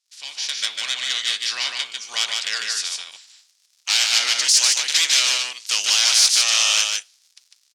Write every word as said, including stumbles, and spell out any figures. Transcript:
function that wanted me to go get drunk and ride a Terry, so I, I would just like to be known the last uh,